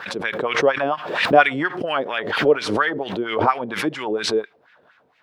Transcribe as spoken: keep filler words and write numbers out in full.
head coach right now. Now, to your point, like, what does Vrabel do? How individual is it?